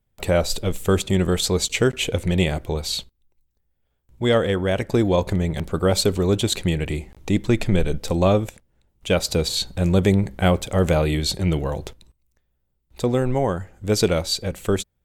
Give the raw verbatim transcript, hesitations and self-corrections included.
Podcast of First Universalist Church of Minneapolis. We are a radically welcoming and progressive religious community deeply committed to love, justice, and living out our values in the world. To learn more, visit us at first